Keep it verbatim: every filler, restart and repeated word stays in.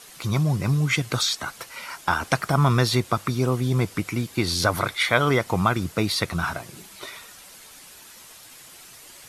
k němu nemůže dostat a tak tam mezi papírovými pytlíky zavrčel jako malý pejsek na hraní.